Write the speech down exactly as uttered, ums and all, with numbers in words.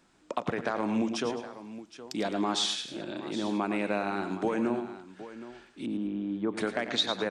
apretaron mucho y además eh, de una manera buena, y yo creo que hay que saber